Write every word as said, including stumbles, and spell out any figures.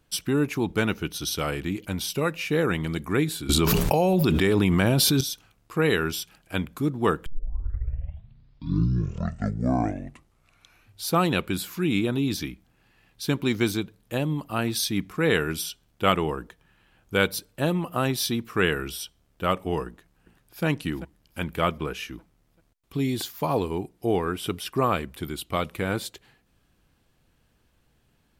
Spiritual Benefit Society and start sharing in the graces of all the daily masses, prayers, and good works over the world. Sign up is free and easy. Simply visit M I C prayers dot org. That's M I C prayers dot org. Thank you, and God bless you. Please follow or subscribe to this podcast